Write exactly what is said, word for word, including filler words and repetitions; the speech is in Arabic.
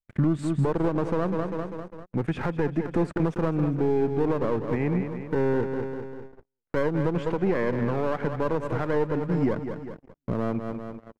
فلوس بره مثلا، مفيش حد هيديك تاسك مثلا بدولار او اتنين، فاهم؟ ده مش طبيعي يعني، ان هو واحد بره استحالة يقبل بيه يعني. انا